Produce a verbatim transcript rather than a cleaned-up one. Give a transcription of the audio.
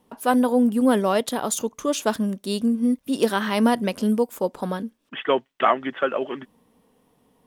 Abwanderung junger Leute aus strukturschwachen Gegenden wie ihrer Heimat Mecklenburg-Vorpommern. Ich glaube, darum geht es halt auch in